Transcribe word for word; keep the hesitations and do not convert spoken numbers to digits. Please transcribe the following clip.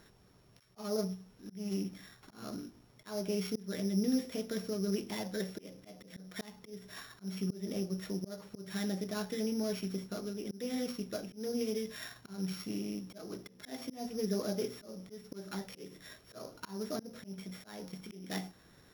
all of the um, allegations were in the newspaper, so it really adversely affected her practice. Um, she wasn't able to work full-time as a doctor anymore. She just felt really embarrassed. She felt humiliated. Um, she dealt with depression as a result of it, so this was our case. So I was on the plaintiff's side, just to give you guys